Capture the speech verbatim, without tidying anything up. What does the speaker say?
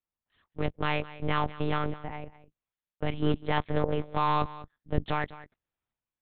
with my now fiance, but he definitely saw the dark